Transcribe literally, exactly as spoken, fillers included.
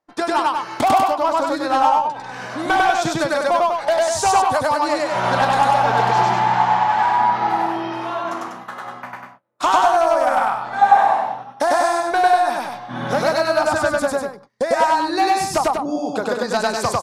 Porte-moi celui de la langue. Mets-le sur tes épaules et sors témoigner de la grâce de Jésus. Alléluia. Amen. Regardez le verset vingt-cinq. Et à l'instant où quelqu'un dit à l'instant.